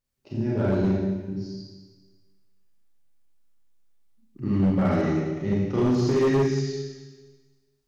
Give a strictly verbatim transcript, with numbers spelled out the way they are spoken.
Tiene variantes. Mm, Vale, entonces